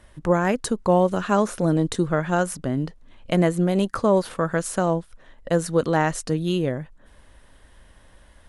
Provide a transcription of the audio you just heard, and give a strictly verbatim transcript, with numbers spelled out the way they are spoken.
Bride took all the house linen to her husband, and as many clothes for herself as would last a year.